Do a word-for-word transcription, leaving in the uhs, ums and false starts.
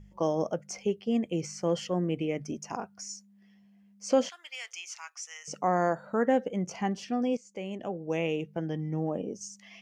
goal of taking a social media detox. Social media detoxes are heard of intentionally staying away from the noise